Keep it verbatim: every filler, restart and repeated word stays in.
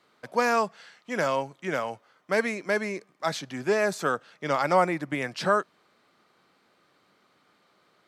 Like, well, you know, you know, maybe maybe I should do this, or, you know, I know I need to be in church.